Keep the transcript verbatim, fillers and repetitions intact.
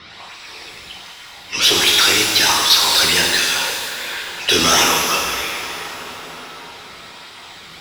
Nous sommes tous très vite car on sent très bien que demain à l'aube,